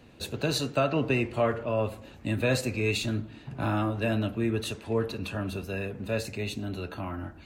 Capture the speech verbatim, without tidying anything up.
But this is, that'll be part of the investigation uh, then that we would support in terms of the investigation into the coroner.